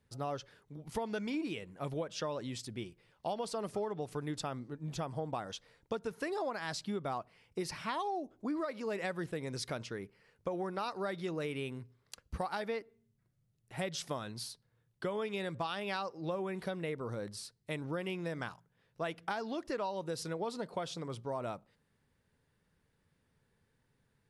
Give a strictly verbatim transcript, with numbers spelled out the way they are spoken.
dollars from the median of what Charlotte used to be. Almost unaffordable for new-time new-time home buyers. But the thing I want to ask you about is how we regulate everything in this country, but we're not regulating private hedge funds going in and buying out low-income neighborhoods and renting them out. Like, I looked at all of this, and it wasn't a question that was brought up.